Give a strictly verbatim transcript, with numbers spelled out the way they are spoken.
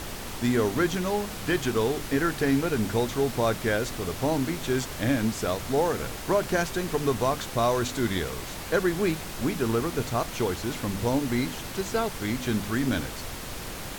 the original digital entertainment and cultural podcast for the Palm Beaches and South Florida. Broadcasting from the Vox Power Studios. Every week, we deliver the top choices from Palm Beach to South Beach in three minutes.